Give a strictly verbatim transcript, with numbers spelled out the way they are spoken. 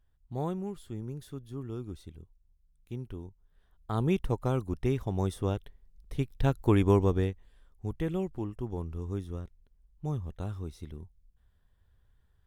মই মোৰ ছুইমিং ছুটযোৰ লৈ গৈছিলো কিন্তু আমি থকাৰ গোটেই সময়ছোৱাত ঠিক-ঠাক কৰিবৰ বাবে হোটেলৰ পুলটো বন্ধ হৈ যোৱাত মই হতাশ হৈছিলোঁ।